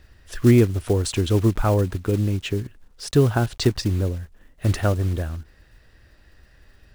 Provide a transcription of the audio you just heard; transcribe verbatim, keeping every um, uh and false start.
Three of the foresters overpowered the good-natured, still half-tipsy miller, and held him down.